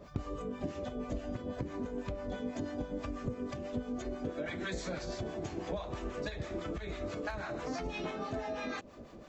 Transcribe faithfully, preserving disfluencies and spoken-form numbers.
Merry Christmas. One, two, three, hands.